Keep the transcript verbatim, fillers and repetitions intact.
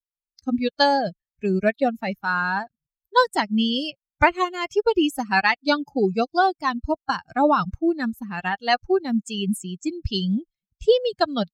คอมพิวเตอร์หรือรถยนต์ไฟฟ้านอกจากนี้ประธานาธิบดีสหรัฐยังขู่ยกเลิกการพบปะระหว่างผู้นำสหรัฐและผู้นำจีนสีจิ้นผิงที่มีกำหนด